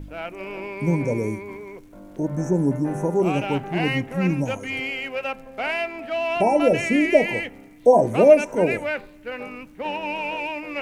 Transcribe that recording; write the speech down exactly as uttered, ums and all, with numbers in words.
Non da lei. Ho bisogno di un favore da qualcuno di più in alto. Pare al sindaco o al vescovo.